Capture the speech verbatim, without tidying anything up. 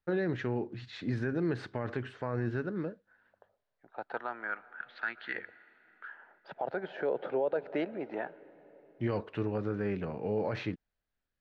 Öyleymiş o, hiç izledin mi? Spartaküs falan izledin mi? Yok, hatırlamıyorum. Sanki Spartaküs şu Truva'daki değil miydi ya? Yok, Truva'da değil o. O Aşil.